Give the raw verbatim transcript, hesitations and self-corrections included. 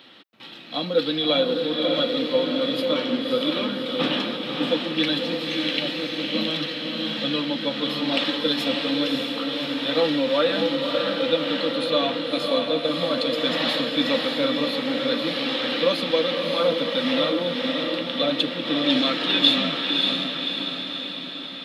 Am revenit la aeroport tocmai pentru a urmări statul lucrărilor. După cum bine știți, în această zonă, în urmă cu aproximativ trei săptămâni, erau noroaie. Vedem că totul s-a asfaltat, dar nu aceasta este surpriza pe care vreau să vă prezint. Vreau să vă arăt cum arată terminalul la începutul lunii martie și